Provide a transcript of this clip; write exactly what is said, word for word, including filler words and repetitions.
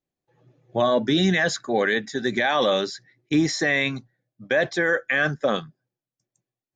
While being escorted to the gallows, he sang "Better Anthem".